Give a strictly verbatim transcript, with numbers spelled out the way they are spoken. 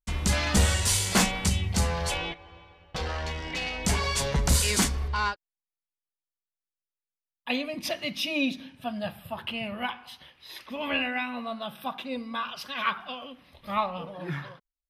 I even took the cheese from the fucking rats scrubbing around on the fucking mats.